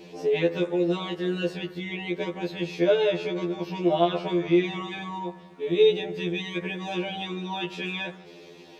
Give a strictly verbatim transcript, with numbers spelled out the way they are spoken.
света подательно светильника, просвещающего душу нашу верою, видим Тебе, приближение Отче,